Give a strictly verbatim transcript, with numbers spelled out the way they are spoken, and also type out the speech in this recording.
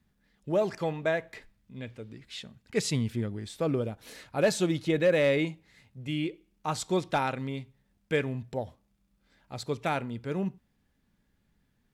Welcome back Net Addiction. Che significa questo? Allora, adesso vi chiederei di ascoltarmi per un po'. Ascoltarmi per un